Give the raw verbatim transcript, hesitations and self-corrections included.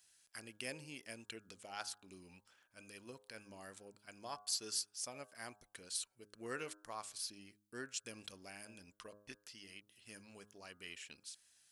And again he entered the vast gloom, and they looked and marveled, and Mopsus, son of Ampycus, with word of prophecy, urged them to land and propitiate him with libations.